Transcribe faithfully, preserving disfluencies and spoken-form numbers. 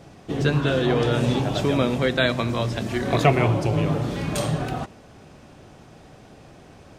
真的有人出门会带环保餐具吗？好像没有很重要。